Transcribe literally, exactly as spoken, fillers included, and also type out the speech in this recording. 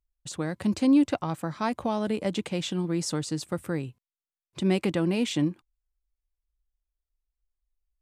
Courseware continue to offer high-quality educational resources for free. To make a donation